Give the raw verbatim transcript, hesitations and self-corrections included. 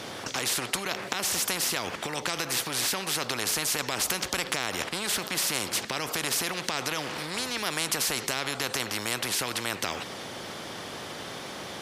A estrutura assistencial colocada à disposição dos adolescentes é bastante precária e insuficiente para oferecer um padrão minimamente aceitável de atendimento em saúde mental.